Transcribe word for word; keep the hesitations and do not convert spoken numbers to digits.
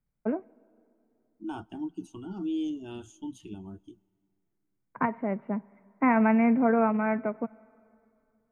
বলো। না, তেমন কিছু না, আমি আহ, শুনছিলাম আর কি। আচ্ছা আচ্ছা। হ্যাঁ মানে ধরো আমার তখন